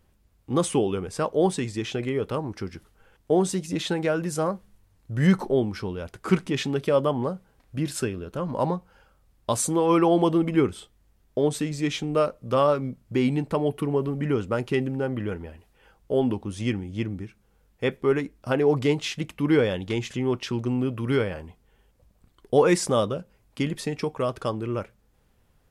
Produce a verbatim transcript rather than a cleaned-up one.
Nasıl oluyor mesela? on sekiz yaşına geliyor, tamam mı çocuk? on sekiz yaşına geldiği zaman büyük olmuş oluyor artık. kırk yaşındaki adamla bir sayılıyor, tamam mı? Ama aslında öyle olmadığını biliyoruz. on sekiz yaşında daha beynin tam oturmadığını biliyoruz. Ben kendimden biliyorum yani. on dokuz, yirmi, yirmi bir. Hep böyle hani o gençlik duruyor yani. Gençliğin o çılgınlığı duruyor yani. O esnada gelip seni çok rahat kandırırlar.